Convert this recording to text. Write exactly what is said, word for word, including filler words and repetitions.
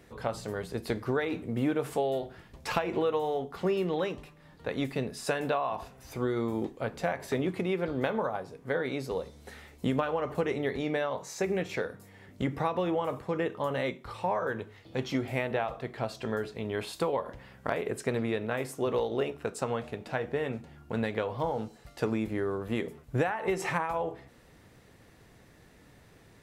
customers. It's a great, beautiful, tight little clean link that you can send off through a text, and you could even memorize it very easily. You might want to put it in your email signature. You probably want to put it on a card that you hand out to customers in your store, right? It's going to be a nice little link that someone can type in when they go home to leave you a review. That is how